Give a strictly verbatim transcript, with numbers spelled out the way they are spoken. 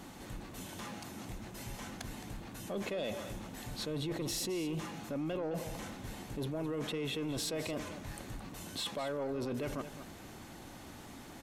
Okay, so as you can see, the middle is one rotation, the second spiral is a different